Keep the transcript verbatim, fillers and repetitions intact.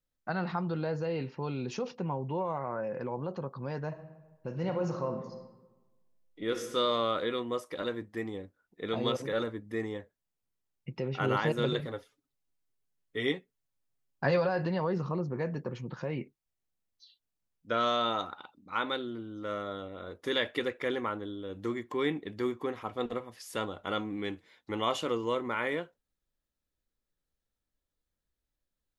انا الحمد لله زي الفل. شفت موضوع العملات الرقميه ده؟ ده الدنيا بايظه خالص. يا اسطى، ايلون ماسك قلب الدنيا. ايلون ايوه ماسك بص، قلب الدنيا. انت مش انا متخيل عايز اقول لك بجد. انا في ايه ايوه، لا الدنيا بايظه خالص بجد، انت مش متخيل. ده. عمل آه، طلع كده اتكلم عن الدوجي كوين. الدوجي كوين حرفيا رفع في السماء. انا من من عشرة دولار معايا.